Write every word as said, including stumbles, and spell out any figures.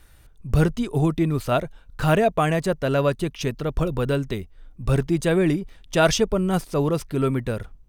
भरती ओहोटीनुसार खाऱ्या पाण्याच्या तलावाचे क्षेत्रफळ बदलते, भरतीच्या वेळी चारशे पन्नास चौरस किलोमीटर.